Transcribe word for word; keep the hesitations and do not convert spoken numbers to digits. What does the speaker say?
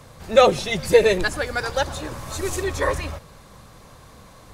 No, she didn't. That's why your mother left you. She was in New Jersey.